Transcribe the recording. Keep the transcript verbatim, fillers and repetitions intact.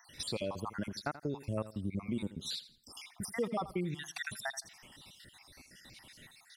So, as an example, healthy human beings. Instead of not being